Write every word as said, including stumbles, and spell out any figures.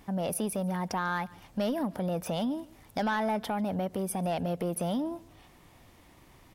အမေအစီအစဉ်များတိုင်းမဲယုံဖွင့်လှစ်ခြင်းမြန်မာလက်ထရောနစ်မဲပေးစံနဲ့မဲပေးခြင်း